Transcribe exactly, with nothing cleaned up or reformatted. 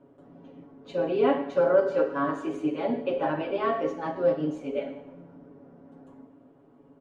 Txoriak txorrotxioka hasi ziren eta abereak esnatu egin ziren.